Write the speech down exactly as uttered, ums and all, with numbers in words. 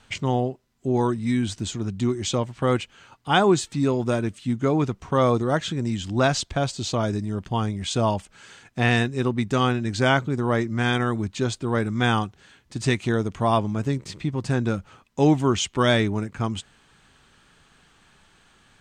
or use the sort of the do-it-yourself approach. I always feel that if you go with a pro, they're actually going to use less pesticide than you're applying yourself, and it'll be done in exactly the right manner with just the right amount to take care of the problem. I think people tend to overspray when it comes